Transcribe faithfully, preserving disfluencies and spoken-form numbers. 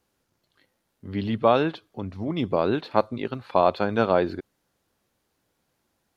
Willibald und Wunibald hatten ihren Vater in der Reise getroffen.